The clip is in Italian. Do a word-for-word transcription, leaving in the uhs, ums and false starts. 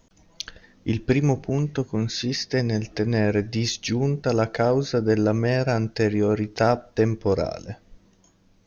Il primo punto consiste nel tenere disgiunta la causa dalla mera anteriorità temporale.